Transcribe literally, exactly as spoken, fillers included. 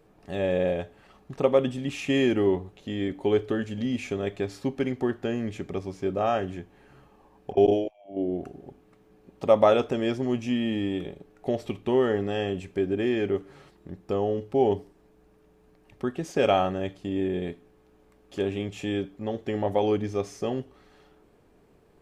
é, um trabalho de lixeiro, que coletor de lixo, né, que é super importante para a sociedade, ou trabalho até mesmo de construtor, né, de pedreiro. Então, pô, por que será, né, que, que a gente não tem uma valorização